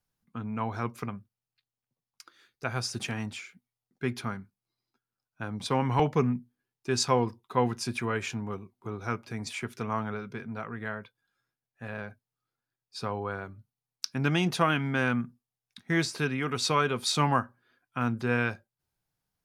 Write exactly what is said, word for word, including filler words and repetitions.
and no help for them. That has to change big time. Um, so I'm hoping this whole COVID situation will will help things shift along a little bit in that regard. Uh, so um, in the meantime, um, here's to the other side of summer, and uh,